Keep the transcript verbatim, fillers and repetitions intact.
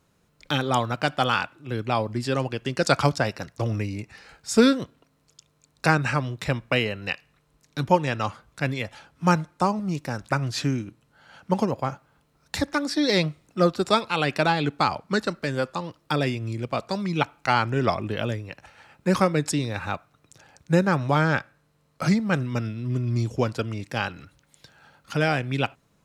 อ่ะเรานักการตลาดหรือเรา Digital Marketing ก็จะเข้าใจกันตรงนี้ซึ่งการทำแคมเปญเนี่ยอันพวกเนี้ยเนาะการนี้มันต้องมีการตั้งชื่อบางคนบอกว่าแค่ตั้งชื่อเองเราจะตั้งอะไรก็ได้หรือเปล่าไม่จำเป็นจะต้องอะไรอย่างนี้หรือเปล่าต้องมีหลักการด้วยหรอหรืออะไรเงี้ยในความเป็นจริงอะครับแนะนำว่าเฮ้ยมันมันมันมีควรจะมีการเขาเรียกอะไรมีหลัก